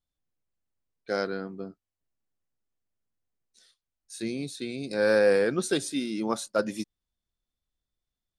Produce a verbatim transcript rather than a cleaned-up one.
Caramba. Sim, sim. É, eu não sei se uma cidade